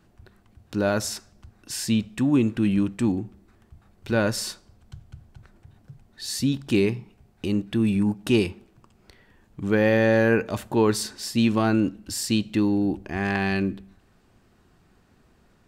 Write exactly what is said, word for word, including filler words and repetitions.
plus C two into U two plus C K into U K, where of course C one, C two and